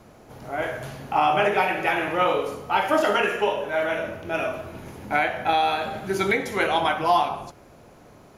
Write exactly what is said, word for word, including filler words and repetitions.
All right. Uh, I met a guy named Daniel Rose. I first I read his book and I read it, met him. All right. Uh, there's a link to it on my blog.